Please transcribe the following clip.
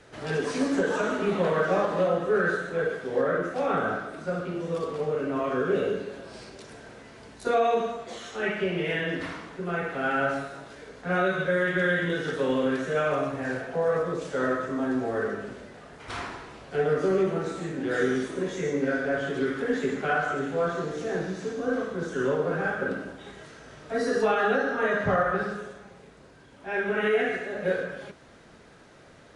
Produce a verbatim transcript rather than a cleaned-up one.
And it seems that some people are not well versed with flora and fauna. Some people don't know what an otter is. So I came in to my class, and I was very, very miserable, and I said, oh, I had a horrible start to my morning. And there was only one student there. He was finishing, uh, actually, we were finishing class, and he was washing his hands. He said, well, look, Mister Lowe, what happened? I said, well, I left my apartment, and when I entered, uh,